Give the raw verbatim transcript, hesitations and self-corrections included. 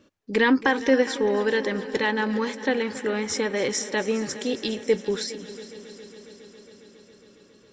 Gran parte de su obra temprana muestra la influencia de Stravinsky y Debussy.